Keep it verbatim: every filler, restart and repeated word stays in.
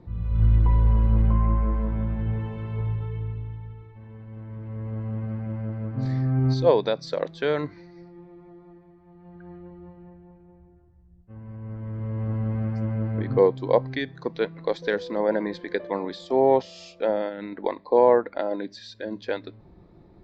So that's our turn. We go to upkeep because there's no enemies. We get one resource and one card, and it's enchanted